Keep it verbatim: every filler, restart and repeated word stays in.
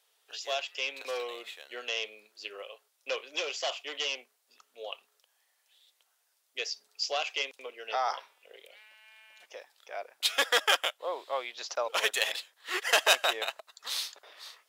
slash game mode your name zero. No, no, slash your game one. Yes, slash game mode your name ah. one. There we go. Okay, got it. oh, oh, you just teleported. I did. Thank you.